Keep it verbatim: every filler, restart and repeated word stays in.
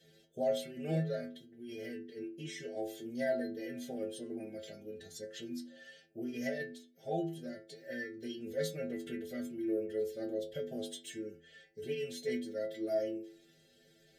Of course, we know that we had an issue of Nyala, the N four and Solomon Mahlangu intersections. We had hoped that uh, the investment of twenty-five million rands that was purposed to reinstate that line